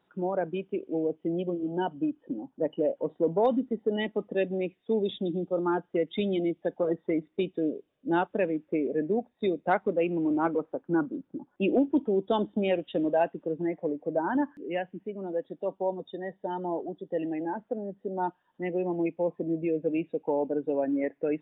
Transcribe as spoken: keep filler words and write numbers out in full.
mora biti u ocjenjivanju na bitno. Dakle, osloboditi se nepotrebnih, suvišnih informacija, činjenica koje se ispituju, napraviti redukciju tako da imamo naglasak na bitno. I uputu u tom smjeru ćemo dati kroz nekoliko dana. Ja sam sigurna da će to pomoći ne samo učiteljima i nastavnicima, nego imamo i posebni dio za visoko obrazovanje, jer to